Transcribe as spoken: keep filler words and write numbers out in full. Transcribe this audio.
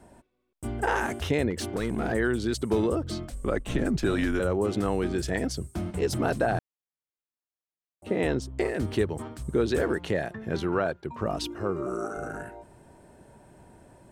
I can't explain my irresistible looks, but I can tell you that I wasn't always this handsome. It's my diet, cans, and kibble, because every cat has a right to prosper.